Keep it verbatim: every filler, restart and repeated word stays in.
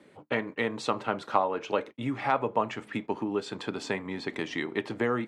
and, and sometimes college, like you have a bunch of people who listen to the same music as you. It's very